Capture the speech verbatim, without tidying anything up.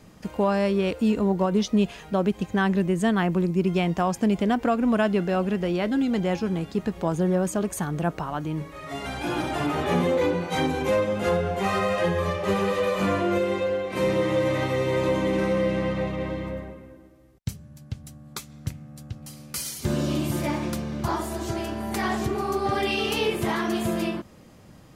koja je i ovogodišnji dobitnik nagrade za najboljeg dirigenta. Ostanite na programu Radio Beograda jedan. U ime dežurne ekipe pozdravlja vas Aleksandra Paladin.